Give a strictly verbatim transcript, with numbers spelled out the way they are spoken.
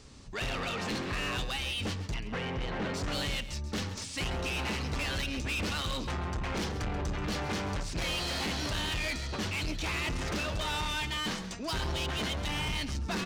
Railroads and highways and rivers split, sinking and killing people. Snails and birds and cats will warn us one week in advance, but